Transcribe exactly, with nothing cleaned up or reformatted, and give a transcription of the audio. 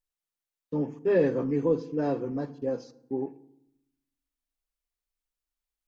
Son frère Miroslav Matyaszko.